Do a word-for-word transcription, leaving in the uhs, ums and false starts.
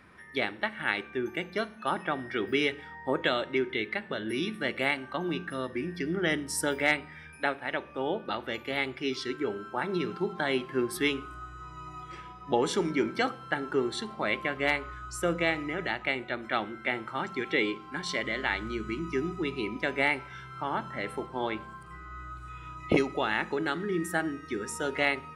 Giảm tác hại từ các chất có trong rượu bia, hỗ trợ điều trị các bệnh lý về gan có nguy cơ biến chứng lên xơ gan, đào thải độc tố, bảo vệ gan khi sử dụng quá nhiều thuốc tây thường xuyên. Bổ sung dưỡng chất, tăng cường sức khỏe cho gan. Xơ gan nếu đã càng trầm trọng càng khó chữa trị, nó sẽ để lại nhiều biến chứng nguy hiểm cho gan, khó thể phục hồi. Hiệu quả của nấm liêm xanh chữa xơ gan.